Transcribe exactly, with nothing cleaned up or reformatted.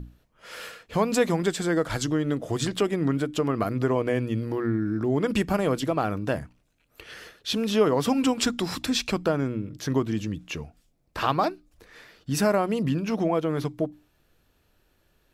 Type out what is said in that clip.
현재 경제체제가 가지고 있는 고질적인 문제점을 만들어낸 인물로는 비판의 여지가 많은데 심지어 여성 정책도 후퇴시켰다는 증거들이 좀 있죠. 다만 이 사람이 민주공화정에서